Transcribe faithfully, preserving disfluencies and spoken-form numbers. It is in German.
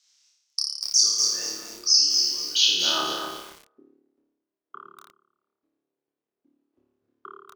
Zur Verwendung siehe römische Namen.